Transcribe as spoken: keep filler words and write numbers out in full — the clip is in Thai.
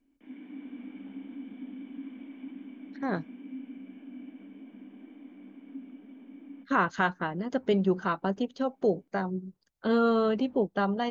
ค่ะค่ะค่ะค่ะน่าจะเป็นยูคาปะที่ชอบปลูกตามเออที่ปลูกตามไร่